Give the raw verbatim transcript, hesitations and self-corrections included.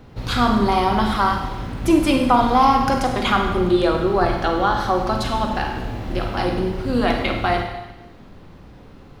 ทำแล้วนะคะจริงๆตอนแรกก็จะไปทำคนเดียวด้วยแต่ว่าเขาก็ชอบแบบเดี๋ยวไปเป็นเพื่อนเดี๋ยวไป